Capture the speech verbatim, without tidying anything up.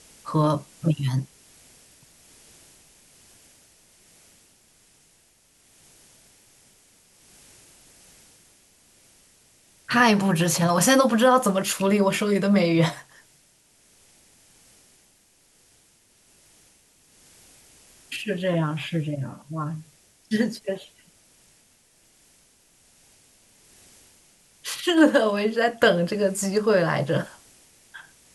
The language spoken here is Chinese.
和美元。太不值钱了，我现在都不知道怎么处理我手里的美元。是这样，是这样，哇，这确实是的，我一直在等这个机会来着。